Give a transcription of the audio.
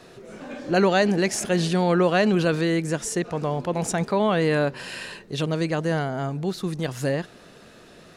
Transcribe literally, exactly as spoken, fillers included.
La Lorraine, l'ex-région Lorraine où j'avais exercé pendant, pendant cinq ans et, euh, et j'en avais gardé un, un beau souvenir vert.